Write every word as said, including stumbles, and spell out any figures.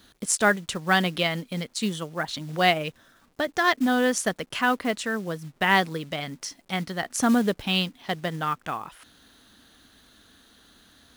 It started to run again in its usual rushing way, but Dot noticed that the cowcatcher was badly bent and that some of the paint had been knocked off.